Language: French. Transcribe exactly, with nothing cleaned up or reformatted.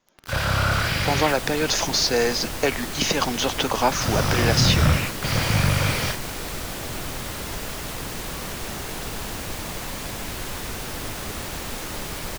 Pendant la période française, elle eut différentes orthographes ou appellations.